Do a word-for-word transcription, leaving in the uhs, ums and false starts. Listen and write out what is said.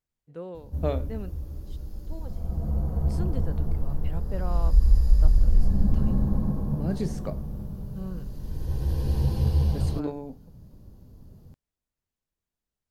ど、はい。でも当時住んでた時はペラペラだったですね、タイ語。マジっすか。うん。で、だからその、